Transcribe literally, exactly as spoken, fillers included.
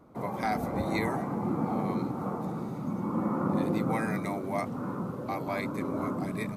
About half of a year. Um, and he wanted to know what I liked and what I didn't